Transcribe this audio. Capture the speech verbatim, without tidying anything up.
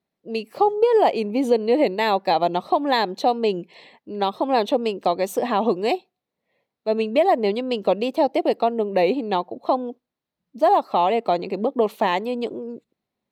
mình không biết là Invision như thế nào cả, và nó không làm cho mình nó không làm cho mình có cái sự hào hứng ấy. Và mình biết là nếu như mình có đi theo tiếp cái con đường đấy thì nó cũng không rất là khó để có những cái bước đột phá như những